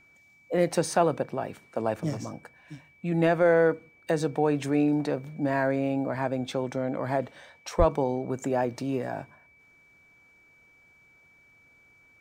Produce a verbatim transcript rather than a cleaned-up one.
And it's a celibate life, the life of yes. a monk. You never, as a boy, dreamed of marrying or having children or had trouble with the idea